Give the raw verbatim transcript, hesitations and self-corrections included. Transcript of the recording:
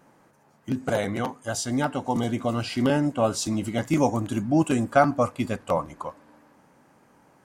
Il premio è assegnato come riconoscimento al significativo contributo in campo architettonico.